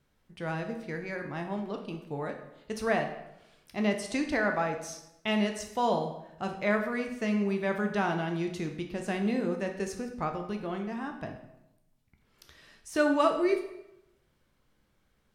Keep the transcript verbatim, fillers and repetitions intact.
drive if you're here at my home looking for it. It's red, and it's two terabytes, and it's full of everything we've ever done on YouTube, because I knew that this was probably going to happen. So what we've